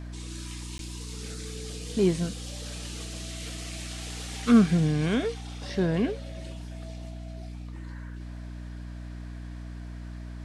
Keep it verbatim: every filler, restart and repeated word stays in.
Lesen. Mhm. Schön.